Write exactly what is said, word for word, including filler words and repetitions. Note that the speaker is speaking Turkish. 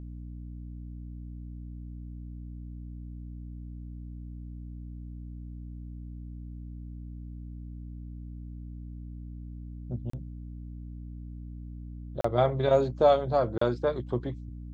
Hı hı. Ya ben birazcık daha Ümit abi birazcık daha ütopik